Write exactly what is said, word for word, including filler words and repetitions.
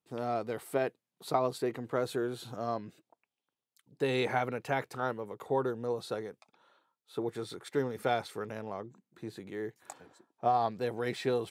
Uh, they're F E T solid-state compressors. Um, they have an attack time of a quarter millisecond, so which is extremely fast for an analog piece of gear. Um, they have ratios